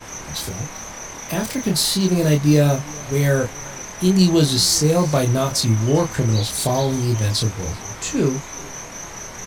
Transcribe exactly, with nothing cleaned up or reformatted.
Thanks, Phil. After conceiving an idea where Indy was assailed by Nazi war criminals following the events of World War Two,